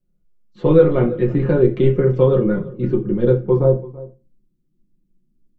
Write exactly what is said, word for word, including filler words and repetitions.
Sutherland es hija de Kiefer Sutherland y su primera esposa, Barbara Sutherland.